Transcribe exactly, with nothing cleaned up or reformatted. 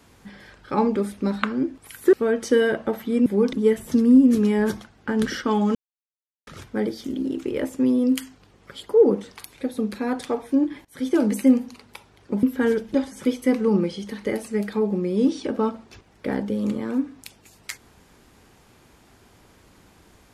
Raumduft machen. Ich wollte auf jeden Fall Jasmin mir anschauen, weil ich liebe Jasmin. Riecht gut. Ich glaube, so ein paar Tropfen. Es riecht aber ein bisschen, auf jeden Fall, doch, das riecht sehr blumig. Ich dachte erst, es wäre Kaugummi, aber Gardenia.